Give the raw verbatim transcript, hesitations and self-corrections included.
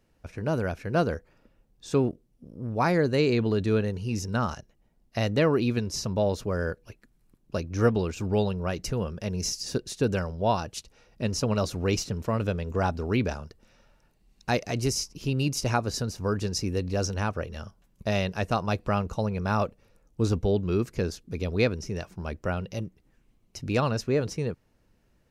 after another after another. So why are they able to do it and he's not? And there were even some balls where like like dribblers rolling right to him, and he st- stood there and watched, and someone else raced in front of him and grabbed the rebound. I, I just he needs to have a sense of urgency that he doesn't have right now. And I thought Mike Brown calling him out was a bold move because, again, we haven't seen that from Mike Brown. And to be honest, we haven't seen it